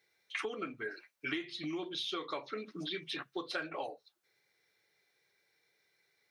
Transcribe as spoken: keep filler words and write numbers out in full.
schonen will, lädt sie nur bis ca. fünfundsiebzig Prozent auf.